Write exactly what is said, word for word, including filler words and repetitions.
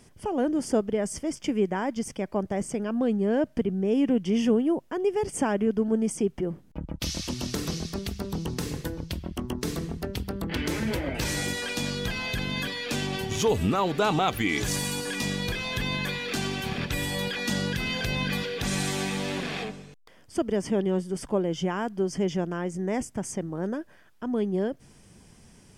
falando sobre as festividades que acontecem amanhã, primeiro de junho, aniversário do município. Jornal da Amáveis. Sobre as reuniões dos colegiados regionais nesta semana, amanhã